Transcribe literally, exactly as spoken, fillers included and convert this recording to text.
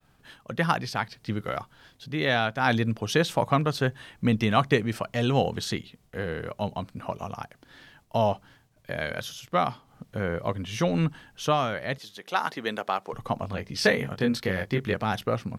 Og det har de sagt, de vil gøre. Så det er, der er lidt en proces for at komme der til, men det er nok det, vi for alvor vil se, øh, om, om den holder eller ej. Og øh, altså, så spørger øh, organisationen, så er de så klar, de venter bare på, at der kommer den rigtige sag, og den skal, det bliver bare et spørgsmål